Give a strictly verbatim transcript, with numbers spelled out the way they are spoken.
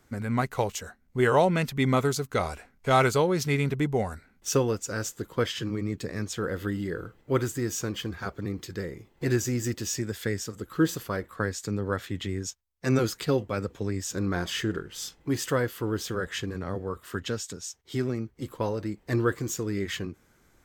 and in my culture. We are all meant to be mothers of God. God is always needing to be born. So let's ask the question we need to answer every year. What is the ascension happening today? It is easy to see the face of the crucified Christ in the refugees and those killed by the police and mass shooters. We strive for resurrection in our work for justice, healing, equality, and reconciliation.